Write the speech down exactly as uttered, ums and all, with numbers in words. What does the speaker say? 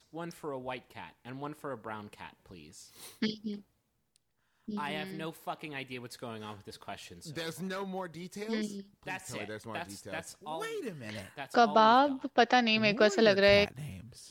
One for a white cat and one for a brown cat, please. Mm-hmm. Mm-hmm. I have no fucking idea what's going on with this question. So there's far. no more details? Mm-hmm. That's it. There's more that's, details. That's all. Wait a minute. That's Kebab? Pata nahi, मेरे को ऐसा लग रहा है